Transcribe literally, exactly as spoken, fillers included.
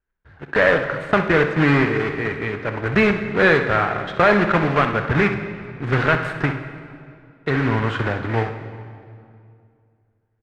שמתי על עצמי את הבגדים ואת השטריימל כמובן והטלית ורצתי אל מעונו של האדמו"ר.